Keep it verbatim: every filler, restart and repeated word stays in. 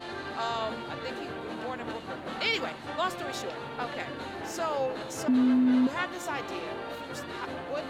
Um, I think he was born in Brooklyn. Anyway, long story short. Okay, so so you had this idea. What